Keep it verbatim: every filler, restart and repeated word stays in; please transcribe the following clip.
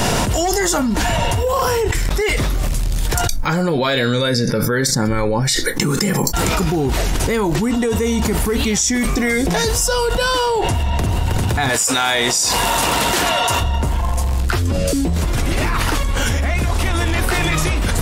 Oh, there's a what? They, I don't know why I didn't realize it the first time I watched it, but dude, they have a breakable. They have a window that you can break and shoot through. That's so dope. That's nice.